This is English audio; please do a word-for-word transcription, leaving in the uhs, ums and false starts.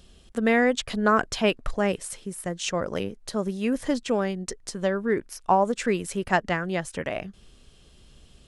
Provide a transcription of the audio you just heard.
The marriage cannot take place, he said shortly, till the youth has joined to their roots all the trees he cut down yesterday.